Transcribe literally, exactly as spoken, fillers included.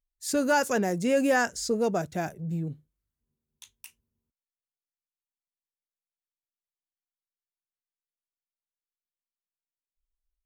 sun ratsa Najeriya sun raba ta biyu.